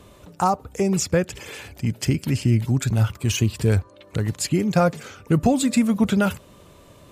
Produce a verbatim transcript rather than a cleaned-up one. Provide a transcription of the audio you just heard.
Ab ins Bett, die tägliche Gute-Nacht-Geschichte. Da gibt's jeden Tag eine positive Gute-Nacht